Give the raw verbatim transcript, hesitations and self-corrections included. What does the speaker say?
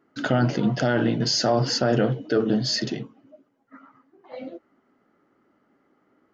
It is currently entirely in the south side of Dublin city.